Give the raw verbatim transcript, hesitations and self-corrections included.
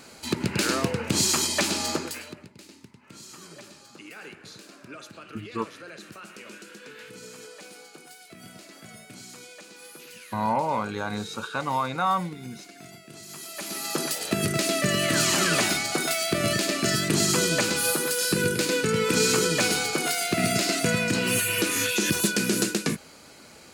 Diaris, los patrulleros del espacio. اوه يعني سخنه وينام.